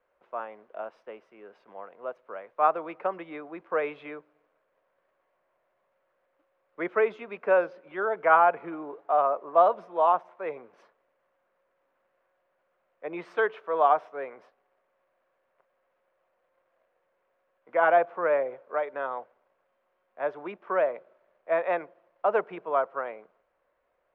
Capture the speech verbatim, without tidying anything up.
find uh, Stacy this morning. Let's pray. Father, we come to you. We praise you. We praise you because you're a God who uh, loves lost things. And you search for lost things. God, I pray right now, as we pray, and, and other people are praying,